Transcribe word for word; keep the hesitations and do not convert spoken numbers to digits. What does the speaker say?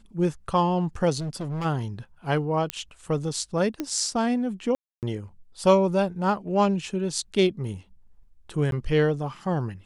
With calm presence of mind, I watched for the slightest sign of joy in you, so that not one should escape me to impair the harmony